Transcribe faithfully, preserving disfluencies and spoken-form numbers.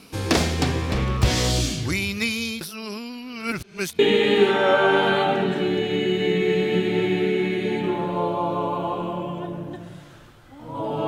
We need some